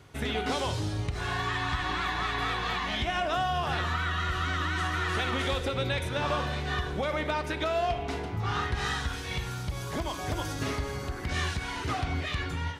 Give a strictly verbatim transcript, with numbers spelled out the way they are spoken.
See you, come on. Yeah, Lord. Can we go to the next level? Where we about to go? Come on, come on.